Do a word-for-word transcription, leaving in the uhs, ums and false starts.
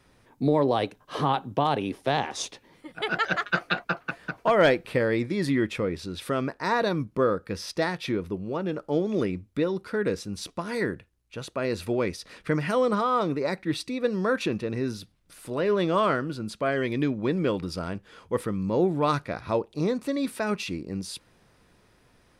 More like hot body fast. All right, Carrie, these are your choices. From Adam Burke, a statue of the one and only Bill Curtis, inspired just by his voice. From Helen Hong, the actor Stephen Merchant and his flailing arms, inspiring a new windmill design. Or from Mo Rocca, how Anthony Fauci inspired